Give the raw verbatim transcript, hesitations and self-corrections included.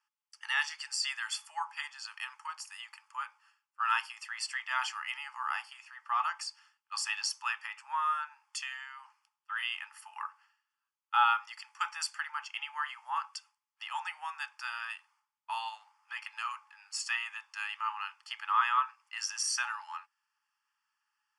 And as you can see, there's four pages of inputs that you can put for an I Q three Street Dash or any of our I Q three products. It'll say display page one, two, three, and four. Um, you can put this pretty much anywhere you want. The only one that uh, I'll make a note and say that uh, you might want to keep an eye on is this center one.